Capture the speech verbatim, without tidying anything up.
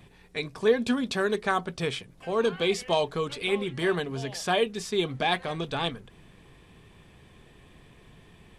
and cleared to return to competition. Florida baseball coach Andy Bierman was excited to see him back on the diamond.